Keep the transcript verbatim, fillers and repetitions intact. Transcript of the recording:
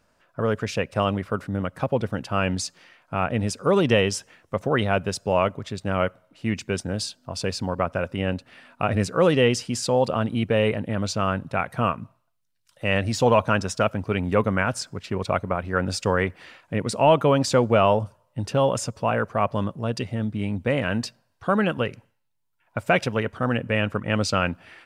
I really appreciate Kellen. We've heard from him a couple different times uh, in his early days before he had this blog, which is now a huge business. I'll say some more about that at the end. Uh, in his early days, he sold on eBay and Amazon dot com. And he sold all kinds of stuff, including yoga mats, which he will talk about here in the story. And it was all going so well until a supplier problem led to him being banned permanently. Effectively a permanent ban from Amazon